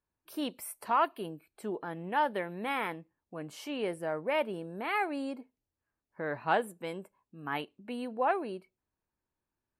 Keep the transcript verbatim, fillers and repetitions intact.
keeps talking to another man when she is already married, her husband might be worried.